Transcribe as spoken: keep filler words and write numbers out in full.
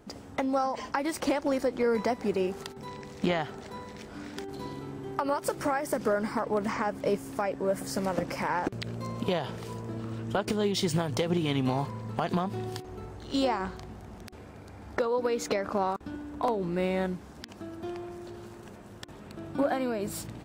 And well, I just can't believe that you're a deputy. Yeah. I'm not surprised that Bernhardt would have a fight with some other cat. Yeah. Luckily she's not a deputy anymore. Right, Mom? Yeah. Go away, Scareclaw. Oh, man. Well, anyways,